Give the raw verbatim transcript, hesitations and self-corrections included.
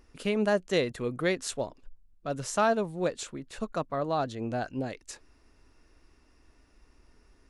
We came that day to a great swamp, by the side of which we took up our lodging that night.